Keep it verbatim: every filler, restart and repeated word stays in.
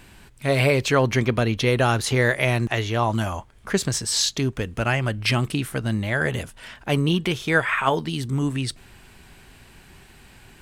Hey, hey, it's your old drinking buddy J Dobbs here, and as y'all know, Christmas is stupid, but I am a junkie for the narrative. I need to hear how these movies